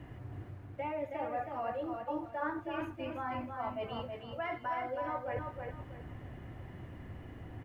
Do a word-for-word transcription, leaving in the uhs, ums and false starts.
There is a recording of Dante's Divine Comedy read by Lino Perdomo.